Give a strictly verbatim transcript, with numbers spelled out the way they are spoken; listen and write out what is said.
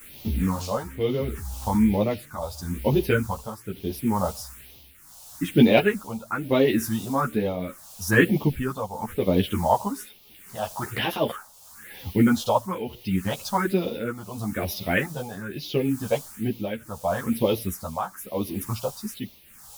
in einer neuen Folge vom Monatscast, dem offiziellen Podcast der Dresden Monats. Ich bin Erik und anbei ist wie immer der selten kopierte, aber oft erreichte Markus. Ja, guten Tag auch. Und dann starten wir auch direkt heute äh, mit unserem Gast rein, denn er ist schon direkt mit live dabei, und zwar ist das der Max aus unserer Statistik.